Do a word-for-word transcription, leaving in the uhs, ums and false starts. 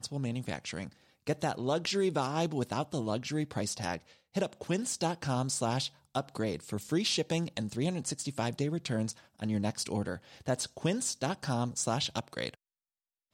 manufacturing. Get that luxury vibe without the luxury price tag. Hit up quince.com slash upgrade for free shipping and three sixty-five day returns on your next order. That's quince.com slash upgrade.